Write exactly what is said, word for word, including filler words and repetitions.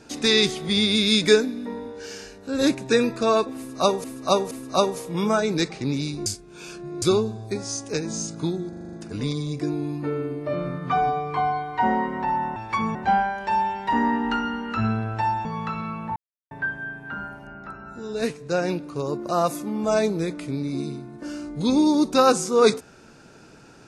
dich wiegen, leg den Kopf auf, auf, auf meine Knie, so ist es gut liegen. Leg dein Kopf auf meine Knie, guter Seut.